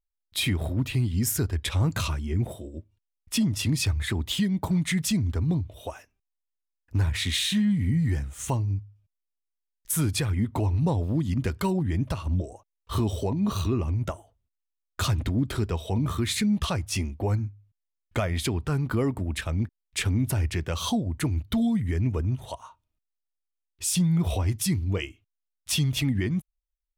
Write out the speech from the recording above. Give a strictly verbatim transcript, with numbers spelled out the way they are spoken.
去湖天一色的茶卡盐湖，尽情享受天空之境的梦幻。那是诗与远方。自驾于广袤无垠的高原大漠和黄河廊岛，看独特的黄河生态景观，感受丹格尔古城承载着的厚重多元文化，心怀敬畏，倾听原